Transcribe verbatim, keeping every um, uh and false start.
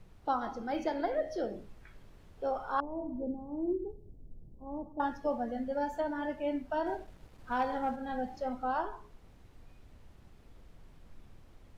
पाँच मई चल रही बच्चों। तो आज दिनांक और पाँच को भजन दिवस है हमारे केंद्र पर। आज हम अपने बच्चों का